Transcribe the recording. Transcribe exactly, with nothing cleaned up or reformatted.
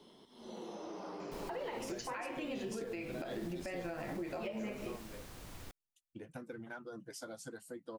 I mean, like, so I think it's a good thing, but it depends on like, who you're talking. Yeah, exactly. Le están terminando de empezar a hacer efecto